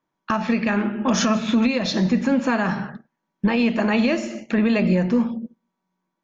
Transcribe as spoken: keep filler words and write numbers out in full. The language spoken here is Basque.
Afrikan oso zuria sentitzen zara, nahi eta nahi ez pribilegiatu.